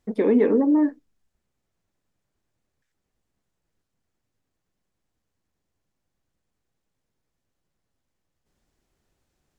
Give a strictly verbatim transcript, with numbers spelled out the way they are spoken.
Chửi dữ lắm á.